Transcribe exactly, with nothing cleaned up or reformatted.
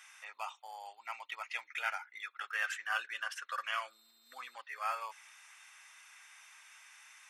eh, bajo una motivación clara, y yo creo que al final viene a este torneo muy motivado.